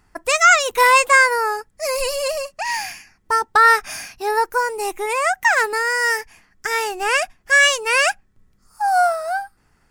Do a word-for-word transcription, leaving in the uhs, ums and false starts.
お手紙書いたの。パパ、喜んでくれるかな？愛ね、愛ね。